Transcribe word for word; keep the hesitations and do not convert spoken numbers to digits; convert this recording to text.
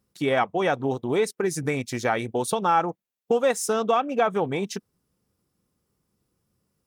que é apoiador do ex-presidente Jair Bolsonaro, conversando amigavelmente